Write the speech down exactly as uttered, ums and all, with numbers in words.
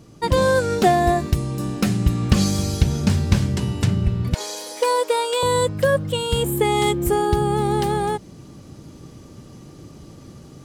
輝く季節